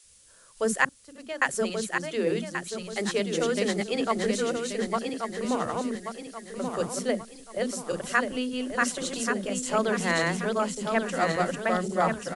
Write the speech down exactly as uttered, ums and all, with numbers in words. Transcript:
was to forget that something she was doing, and she had chosen an incomprehensible tomorrow, but foot slipped. Stood happily, Pastor Stephen Guest held her hand, and kept her up, and rocked her.